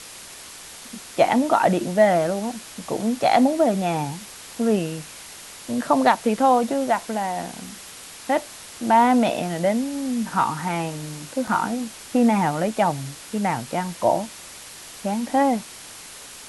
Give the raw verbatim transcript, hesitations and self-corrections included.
chả muốn gọi điện về luôn á, cũng chả muốn về nhà, vì không gặp thì thôi chứ gặp là hết ba mẹ rồi đến họ hàng cứ hỏi khi nào lấy chồng, khi nào cho ăn cổ, chán thế.